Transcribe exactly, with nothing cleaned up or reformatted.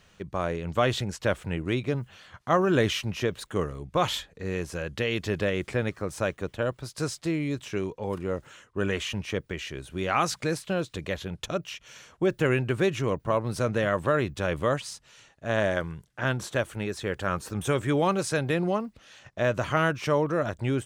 by inviting Stephanie Regan, our relationships guru, but is a day-to-day clinical psychotherapist to steer you through all your relationship issues. We ask listeners to get in touch with their individual problems, and they are very diverse. Um, and Stephanie is here to answer them. So if you want to send in one, uh, the hard shoulder at news